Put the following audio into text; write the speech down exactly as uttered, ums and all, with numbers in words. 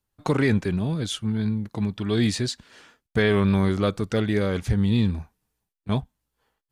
corriente, ¿no? Es un- como tú lo dices, pero no es la totalidad del feminismo, ¿no?